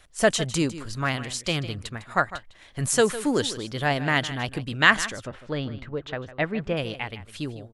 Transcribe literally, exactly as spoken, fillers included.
Such a dupe was my understanding to my heart, and so foolishly did I imagine I could be master of a flame to which I was every day adding fuel.